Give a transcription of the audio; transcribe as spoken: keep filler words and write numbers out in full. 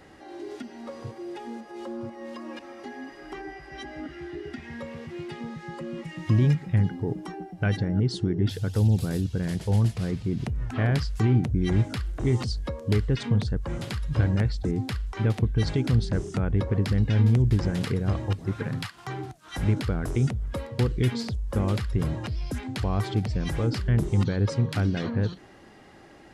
Lynk and Co, the Chinese-Swedish automobile brand owned by Geely, has revealed its latest concept car. The next day, the futuristic concept car represents a new design era of the brand, departing for its dark theme, fast examples, and embracing a lighter